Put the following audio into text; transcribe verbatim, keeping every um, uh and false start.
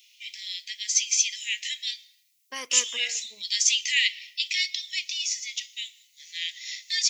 那个信息的话，他们对对对，父母的心态应该都会第一时间就帮我们啊。那其